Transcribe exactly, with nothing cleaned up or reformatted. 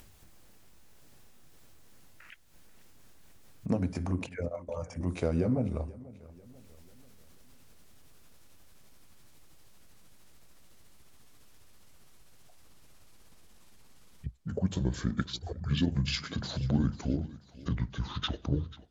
Non, mais t'es bloqué à, bah, t'es bloqué à Yamal, là. Écoute, ça m'a fait extrêmement plaisir de discuter de football avec toi et de tes futurs plans.